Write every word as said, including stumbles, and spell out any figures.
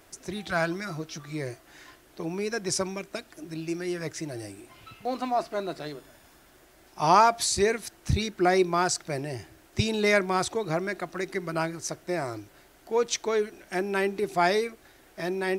स्त्री ट्रायल में हो चुकी है, तो उम्मीद है दिसंबर तक दिल्ली में ये वैक्सीन आ जाएगी। कौन सा मास्क पहनना चाहिए बताएं? आप सिर्फ थ्री प्लाई मास्क पहने, तीन लेयर मास्क को घर में कपड़े के बना सकते हैं हम। कुछ कोई N ninety five N ninety